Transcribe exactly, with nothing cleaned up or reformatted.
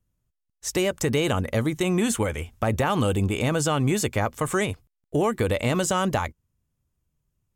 Stay up to date on everything newsworthy by downloading the Amazon Music app for free or go to amazon dot com.